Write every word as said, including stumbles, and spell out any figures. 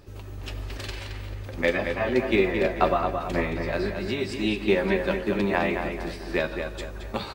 मेरा ख्याल है कि अब आप हमें इजाजत दीजिए, इसलिए कि हमें तकरीबन यहाँ एक हफ्ते से ज्यादा